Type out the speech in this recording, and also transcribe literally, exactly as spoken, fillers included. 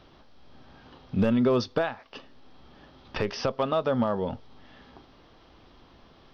Then it goes back, picks up another marble.